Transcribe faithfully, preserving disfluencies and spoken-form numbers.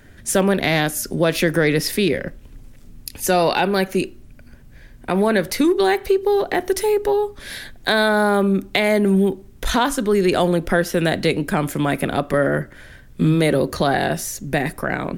Someone asks, what's your greatest fear? So I'm like the, I'm one of two Black people at the table. Um, and possibly the only person that didn't come from like an upper middle class background.